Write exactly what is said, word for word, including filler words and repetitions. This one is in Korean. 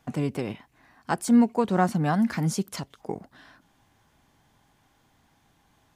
아들들, 아침 먹고 돌아서면 간식 찾고